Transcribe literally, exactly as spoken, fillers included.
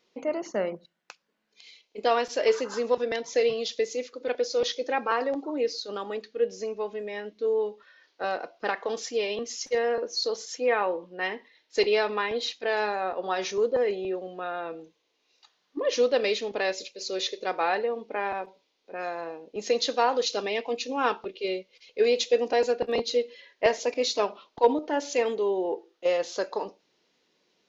Interessante. Então, essa- esse desenvolvimento seria em específico para pessoas que trabalham com isso, não muito para o desenvolvimento, para a consciência social, né? Seria mais para uma ajuda e uma, uma ajuda mesmo para essas pessoas que trabalham, para para incentivá-los também a continuar, porque eu ia te perguntar exatamente essa questão. Como está sendo essa